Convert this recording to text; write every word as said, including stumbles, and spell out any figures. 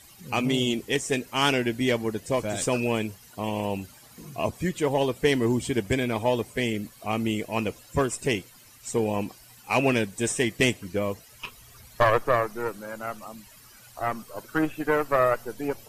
Mm-hmm. I mean, it's an honor to be able to talk Fact. to someone, um, a future Hall of Famer who should have been in the Hall of Fame, I mean, on the first take. So um, I want to just say thank you, dog. Oh, it's all good, man. I'm I'm, I'm appreciative uh, to be a